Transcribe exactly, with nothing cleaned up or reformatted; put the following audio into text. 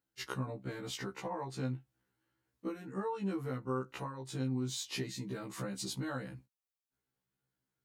Colonel Bannister Tarleton, but in early November, Tarleton was chasing down Francis Marion.